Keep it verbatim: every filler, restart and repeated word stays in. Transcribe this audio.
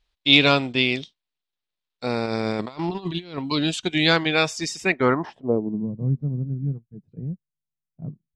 İran değil. Ee, Ben bunu biliyorum. Bu UNESCO Dünya Mirası listesine görmüştüm ben bunu bu arada. O yüzden adını biliyorum Petra'yı. Ya,